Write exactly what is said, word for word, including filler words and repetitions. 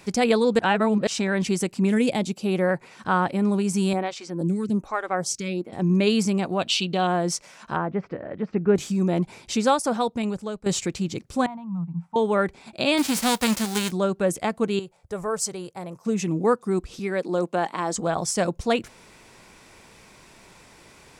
To tell you a little bit, I met Sharon. She's a community educator uh, in Louisiana. She's in the northern part of our state, amazing at what she does, uh, just, a, just a good human. She's also helping with LOPA's strategic planning moving forward, and she's helping to lead LOPA's equity, diversity, and inclusion work group here at LOPA as well. So plate.